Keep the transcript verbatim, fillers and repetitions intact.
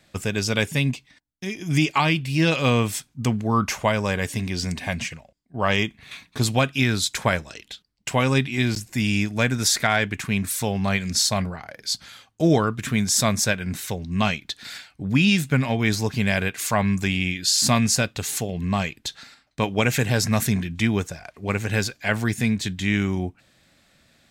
with it is that I think the idea of the word Twilight, I think, is intentional, right? Because what is Twilight? Twilight is the light of the sky between full night and sunrise, or between sunset and full night. We've been always looking at it from the sunset to full night. But what if it has nothing to do with that? What if it has everything to do